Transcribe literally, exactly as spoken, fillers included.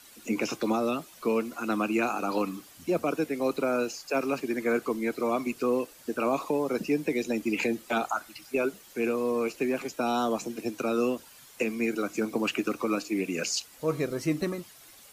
en Casa Tomada con Ana María Aragón. Y aparte tengo otras charlas que tienen que ver con mi otro ámbito de trabajo reciente, que es la inteligencia artificial, pero este viaje está bastante centrado en mi relación como escritor con las librerías. Jorge, recientemente